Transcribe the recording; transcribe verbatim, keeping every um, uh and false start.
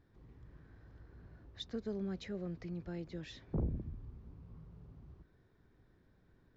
что толмачевым ты не пойдешь